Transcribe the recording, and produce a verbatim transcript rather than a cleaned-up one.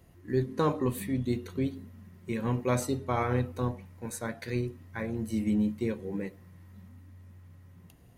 Le temple fut détruit et remplacé par un temple consacré à une divinité romaine.